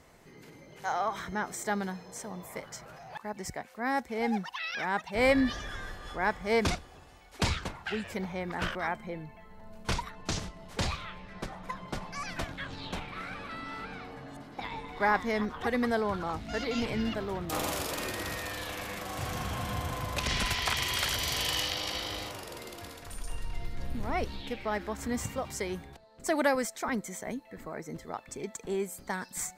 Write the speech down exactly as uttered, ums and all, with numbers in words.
Oh, I'm out of stamina. I'm so unfit. Grab this guy. Grab him. Grab him. Grab him. Weaken him and grab him. Grab him. Put him in the lawnmower. Put him in the lawnmower. Right. Goodbye, botanist Flopsy. So what I was trying to say before I was interrupted is that